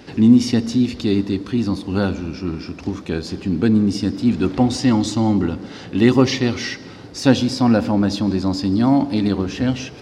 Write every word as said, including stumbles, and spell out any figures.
L'initiative qui a été prise en ce cas, je, je, je trouve que c'est une bonne initiative de penser ensemble les recherches s'agissant de la formation des enseignants et les recherches